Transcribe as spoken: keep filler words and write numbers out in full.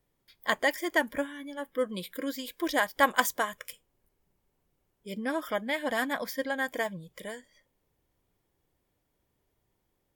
A tak se tam proháněla v bludných kruzích pořád tam a zpátky. Jednoho chladného rána usedla na travní trh